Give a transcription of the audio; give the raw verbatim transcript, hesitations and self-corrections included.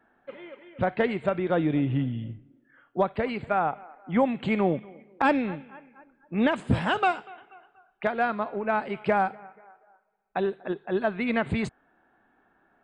فكيف بغيره؟ وكيف يمكن أن نفهم كلام أولئك ال- ال- الذين في